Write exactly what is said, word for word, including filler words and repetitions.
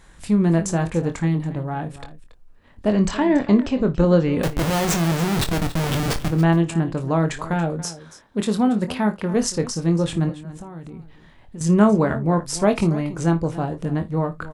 a few minutes after the train had arrived. That entire incapability of devising arrangements for the management of large crowds, which is one of the characteristics of English authority, is nowhere more strikingly exemplified than at York.